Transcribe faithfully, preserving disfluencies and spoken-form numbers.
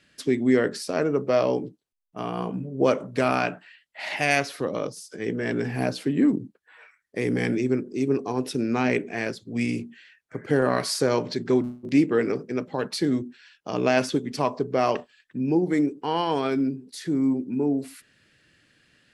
This week, we are excited about um, what God has for us, amen, and has for you, amen, even, even on tonight as we prepare ourselves to go deeper in the, in the part two. Uh, last week, we talked about moving on to move